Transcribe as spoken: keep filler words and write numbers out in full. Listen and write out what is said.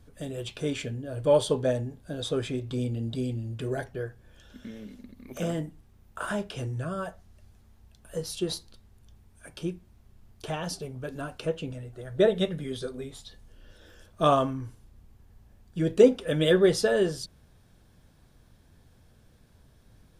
in education. I've also been an associate dean and dean and director. Mm, okay. And I cannot, it's just, I keep casting but not catching anything. I'm getting interviews at least. Um, you would think, I mean, everybody says